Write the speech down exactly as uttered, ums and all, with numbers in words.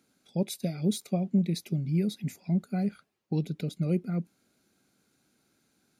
Trotz der Austragung des Turniers in Frankreich wurde das Neubauprojekt